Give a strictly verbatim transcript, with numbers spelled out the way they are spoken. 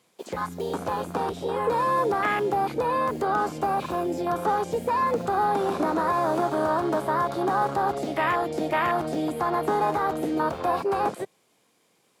Trust me, stay, stay here なんでねどうして返事遅い視線遠い名前を呼ぶ温度さ昨日と違う違う小さなズレが詰まって熱